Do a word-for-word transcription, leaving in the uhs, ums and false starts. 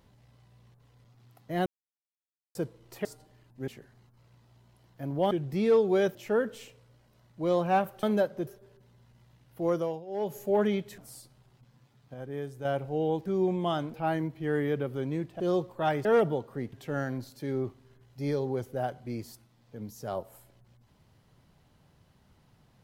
And it's a terrorist richer. And one to deal with church will have to that the, for the whole forty-two months. That is, that whole two-month time period of the New Testament, till Christ, terrible creature, turns to deal with that beast himself.